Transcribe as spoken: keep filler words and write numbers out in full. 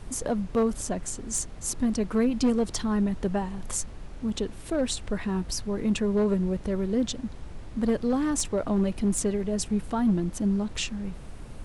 of both sexes spent a great deal of time at the baths, which at first perhaps were interwoven with their religion, but at last were only considered as refinements in luxury.